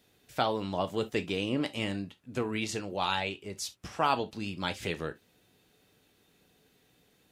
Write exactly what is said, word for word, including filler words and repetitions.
fell in love with the game and the reason why it's probably my favorite